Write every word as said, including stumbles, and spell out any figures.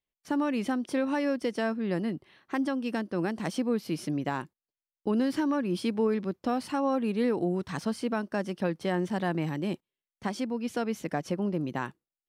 삼월 이삼칠 화요제자 훈련은 한정기간 동안 다시 볼 수 있습니다. 오는 삼월 이십오일부터 사월 일일 오후 다섯 시 반까지 결제한 사람에 한해 다시 보기 서비스가 제공됩니다.